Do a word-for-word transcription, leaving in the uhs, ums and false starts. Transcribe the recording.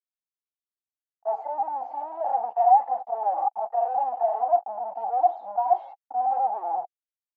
El seu domicili radicarà a Castelló, al carrer de Micarena, vint-i-dos, baix, número vint.